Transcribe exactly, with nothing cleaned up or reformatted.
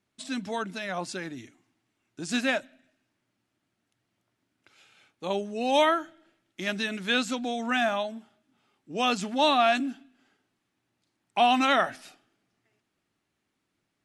most important thing I'll say to you, this is it. The war in the invisible realm was won on earth.